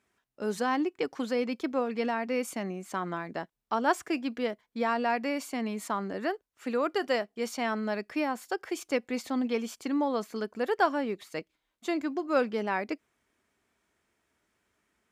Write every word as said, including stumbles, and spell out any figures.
Özellikle kuzeydeki bölgelerde yaşayan insanlarda, Alaska gibi yerlerde yaşayan insanların Florida'da yaşayanlara kıyasla kış depresyonu geliştirme olasılıkları daha yüksek. Çünkü bu bölgelerde